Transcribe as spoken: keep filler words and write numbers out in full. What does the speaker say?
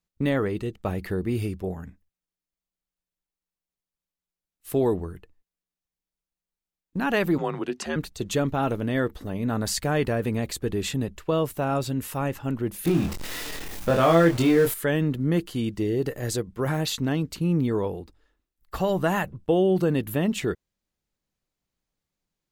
Narrated by Kirby Hayborn. Forward. Not everyone would attempt to jump out of an airplane on a skydiving expedition at twelve thousand five hundred feet, but our dear friend Mickey did as a brash nineteen-year-old. Call that bold and adventure.